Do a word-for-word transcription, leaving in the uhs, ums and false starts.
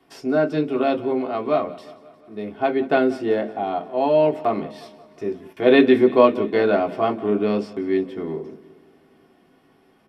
It's nothing to write home about. The inhabitants here are all farmers. It is very difficult to get our farm products even to